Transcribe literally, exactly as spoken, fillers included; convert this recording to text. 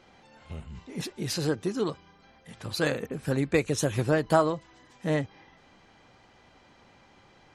Uh-huh. Y, y ese es el título. Entonces, Felipe, que es el jefe de Estado, eh,